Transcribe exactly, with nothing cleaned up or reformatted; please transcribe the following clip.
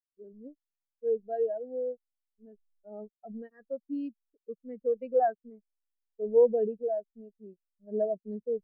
में। तो एक बार यार वो मैं अ, अब मैं तो थी उसमें छोटी क्लास में, तो वो बड़ी क्लास में थी, मतलब अपने से